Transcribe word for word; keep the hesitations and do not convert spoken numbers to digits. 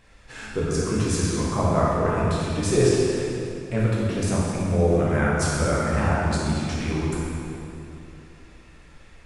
But as a criticism of conduct or a hint to desist, evidently something more than a man's firm hand needed to be